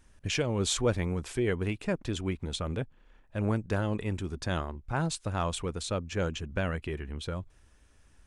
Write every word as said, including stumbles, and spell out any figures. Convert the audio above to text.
Michel was sweating with fear, but he kept his weakness under and went down into the town, past the house where the sub-judge had barricaded himself.